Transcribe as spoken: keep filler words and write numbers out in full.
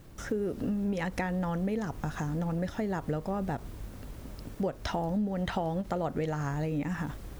คือมีอาการนอนไม่หลับอะค่ะนอนไม่ค่อยหลับแล้วก็แบบปวดท้องมวนท้องตลอดเวลาอะไรอย่างเงี้ยค่ะ